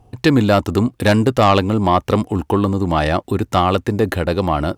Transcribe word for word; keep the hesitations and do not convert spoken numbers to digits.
അറ്റമില്ലാത്തതും രണ്ട് താളങ്ങൾ മാത്രം ഉൾക്കൊള്ളുന്നതുമായ ഒരു താളത്തിന്റെ ഘടകമാണ്